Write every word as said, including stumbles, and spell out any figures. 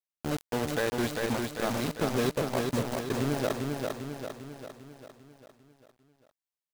создает опасность для